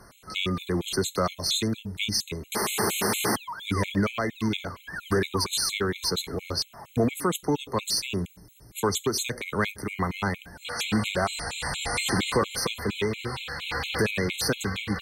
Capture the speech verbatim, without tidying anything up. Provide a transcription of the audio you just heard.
It was just a, a single bee sting. We had no idea that it was as serious as it was. When we first pulled up on the scene, for a split second it ran through my mind. We got out. Did we put ourselves in danger? Then a sense of duty